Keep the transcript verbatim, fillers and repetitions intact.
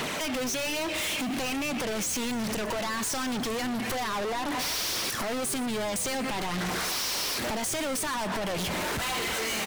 Que llegue y penetre ¿sí? nuestro corazón y que Dios nos pueda hablar. Hoy ese es mi deseo para, para ser usado por Él.